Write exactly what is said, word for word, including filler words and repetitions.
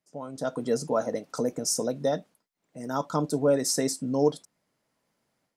pointer, I could just go ahead and click and select that, and I'll come to where it says node